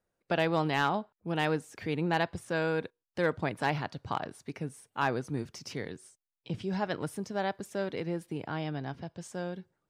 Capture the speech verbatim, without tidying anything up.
But I will now. When I was creating that episode, there were points I had to pause because I was moved to tears. If you haven't listened to that episode, it is the I Am Enough episode.